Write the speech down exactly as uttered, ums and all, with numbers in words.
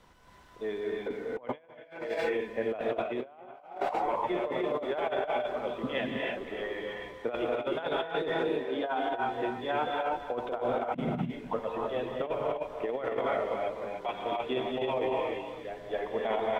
eh, poner eh, en la sociedad el conocimiento, que tradicionalmente se decía enseñar o transmitir conocimiento, que bueno, claro, con el paso del tiempo y, y algunas